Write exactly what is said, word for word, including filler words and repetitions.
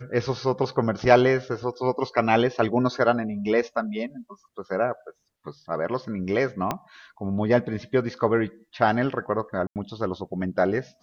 esos otros comerciales, esos otros canales, algunos eran en inglés también, entonces pues era pues, pues a verlos en inglés, ¿no? Como muy al principio Discovery Channel, recuerdo que muchos de los documentales